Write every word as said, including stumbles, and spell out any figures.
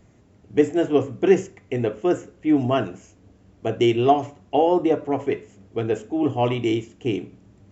Business was brisk in the first few months, but they lost all their profits when the school holidays came.